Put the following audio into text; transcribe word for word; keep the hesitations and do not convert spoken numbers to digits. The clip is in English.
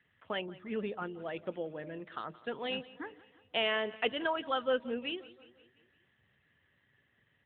playing really unlikable women constantly. And I didn't always love those movies.